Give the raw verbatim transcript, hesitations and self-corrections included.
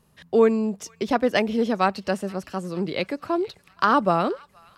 Und ich habe jetzt eigentlich nicht erwartet, dass jetzt was Krasses um die Ecke kommt. Aber